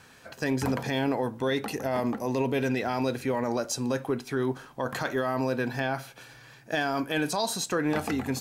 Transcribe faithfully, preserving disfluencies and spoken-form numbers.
things in the pan, or break um, a little bit in the omelet if you want to let some liquid through, or cut your omelet in half. Um, and it's also sturdy enough that you can